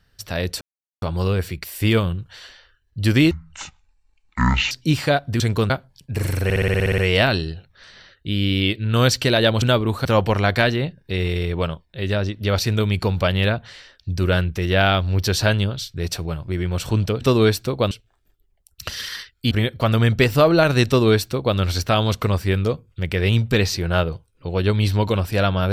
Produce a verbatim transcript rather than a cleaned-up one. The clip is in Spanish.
está hecho a modo de ficción. Judith es hija de un encontrado real. Y no es que la hayamos una bruja entrado por la calle. Eh, bueno, ella lleva siendo mi compañera durante ya muchos años. De hecho, bueno, vivimos juntos. Todo esto, cuando... Y cuando me empezó a hablar de todo esto, cuando nos estábamos conociendo, me quedé impresionado. Luego yo mismo conocí a la madre